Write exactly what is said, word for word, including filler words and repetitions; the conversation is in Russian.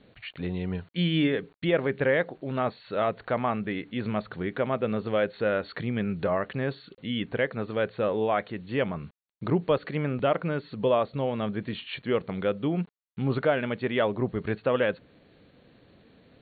впечатлениями. И первый трек у нас от команды из Москвы. Команда называется Screaming Darkness, и трек называется Lucky Demon. Группа Screaming Darkness была основана в две тысячи четвёртом году. Музыкальный материал группы представляет